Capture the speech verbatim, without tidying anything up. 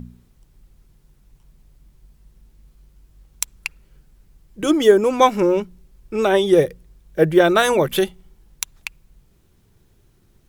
Dumienu mmɔ ho nnan yɛ aduanan nwɔtwe.